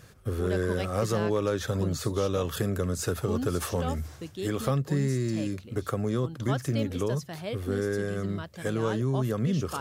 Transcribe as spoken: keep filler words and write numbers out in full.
ואז אמרו עליי שאני מסוגל להלחין גם את ספר הטלפונים. הלחנתי בכמויות בלתי נדלות, ואלו היו ימים בכלל.